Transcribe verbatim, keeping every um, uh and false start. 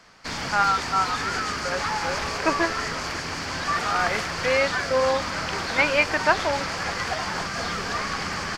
हाँ, हाँ, बस, बस। हाँ, इस पे तो नहीं एक था वो